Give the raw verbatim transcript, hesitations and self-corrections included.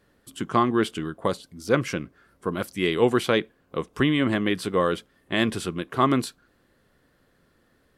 to Congress to request exemption from F D A oversight of premium handmade cigars and to submit comments.